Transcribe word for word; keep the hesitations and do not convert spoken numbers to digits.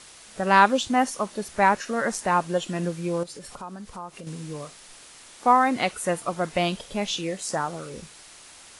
The lavishness of this bachelor establishment of yours is common talk in New York, far in excess of a bank cashier's salary.